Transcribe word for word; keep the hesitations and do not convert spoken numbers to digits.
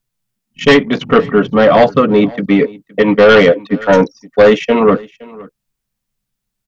Shape descriptors may also need to be invariant to translation